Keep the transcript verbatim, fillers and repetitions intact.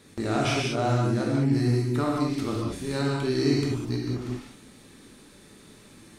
Et à cheval et à mulet, quand il trotte, fait un peu écouter.